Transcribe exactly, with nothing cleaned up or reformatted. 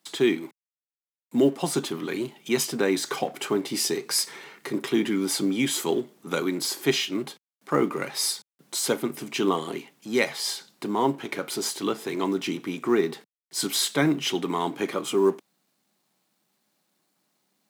Two. More positively, yesterday's COP twenty-six concluded with some useful, though insufficient, progress. seventh of July. Yes, demand pickups are still a thing on the G P grid. Substantial demand pickups were reported